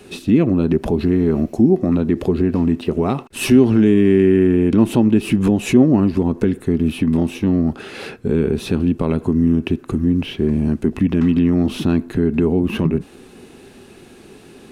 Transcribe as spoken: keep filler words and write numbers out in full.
On a des projets en cours, on a des projets dans les tiroirs. Sur les, l'ensemble des subventions, hein, je vous rappelle que les subventions euh, servies par la communauté de communes, c'est un peu plus d'un million cinq d'euros sur le